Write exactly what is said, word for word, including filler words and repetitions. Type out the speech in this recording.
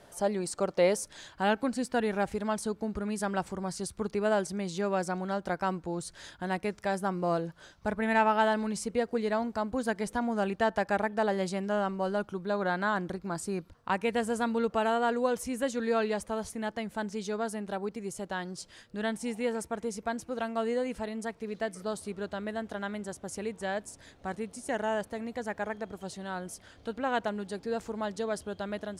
Lluís Cortés, ara el consistori reafirma el seu compromís amb la formació esportiva dels més joves amb un altre campus, en aquest cas d'handbol. Per primera vegada el municipi acollirà un campus d'aquesta modalitat a càrrec de la llegenda d'handbol del Club Blaugrana, Enric Massip. Aquest es desenvoluparà de l'u al sis de juliol i està destinat a infants i joves entre vuit i disset anys. Durant sis dies els participants podran gaudir de diferents activitats d'oci, però també d'entrenaments especialitzats, partits i xerrades tècniques a càrrec de professionals. Tot plegat amb l'objectiu de formar els joves, però també transmetre